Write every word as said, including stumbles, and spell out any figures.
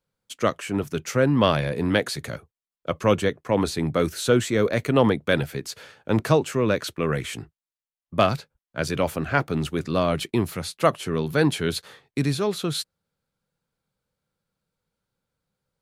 construction of the Tren Maya in Mexico, a project promising both socio-economic benefits and cultural exploration. But, as it often happens with large infrastructural ventures, it is also